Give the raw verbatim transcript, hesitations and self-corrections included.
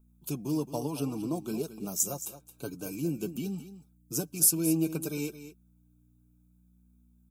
Это было положено много лет назад, когда Линда Бин, записывая некоторые